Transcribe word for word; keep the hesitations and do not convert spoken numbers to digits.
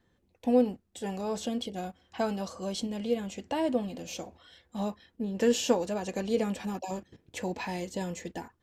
通过你整个身体的还有你的核心的力量去带动你的手，然后你的手再把这个力量传导到球拍，这样去打。